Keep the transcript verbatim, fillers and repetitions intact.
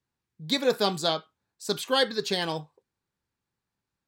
give it a thumbs up, subscribe to the channel.